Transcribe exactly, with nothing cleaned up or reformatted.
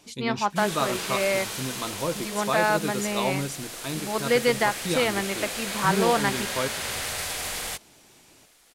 In den spielbaren Schachteln findet man häufig zwei Drittel des Raumes mit eingeknattertem Papier, um den Käufer.